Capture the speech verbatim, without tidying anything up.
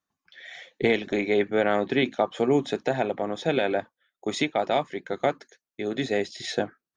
Eelkõige ei pööranud riik absoluutset tähelepanu sellele, kui sigade Aafrika katk jõudis Eestisse.